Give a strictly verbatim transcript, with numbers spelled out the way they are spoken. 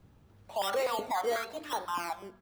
ขอเร็วขอเร็วที่ผ่านมา